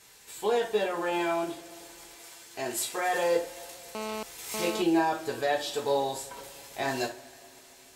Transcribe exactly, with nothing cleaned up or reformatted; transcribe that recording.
Flip it around and spread it, picking up the vegetables and the